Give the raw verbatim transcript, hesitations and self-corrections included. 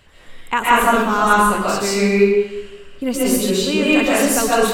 outside of the class, I got to, you know, see she lived. I just felt